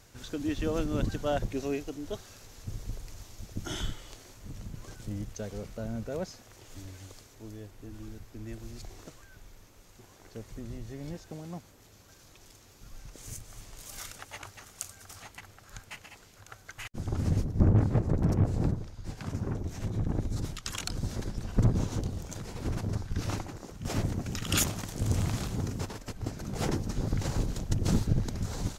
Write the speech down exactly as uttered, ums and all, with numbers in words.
Kondisjonen cepat kisoi kentu. Dicak tangan tawas. Boleh lihat ini punya. Tapi jenis kemana?